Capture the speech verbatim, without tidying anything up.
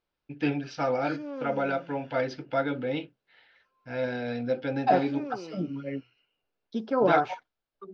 Em termos de salário, trabalhar Hum. para um país que paga bem, eh, independente É, ali do assim, Hum. mas que que eu Da acho?